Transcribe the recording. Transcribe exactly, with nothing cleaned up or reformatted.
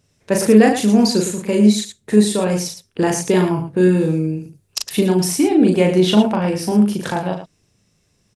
Parce que là, tu vois, on se focalise que sur l'as- l'aspect un peu euh, financier, mais il y a des gens, par exemple, qui travaillent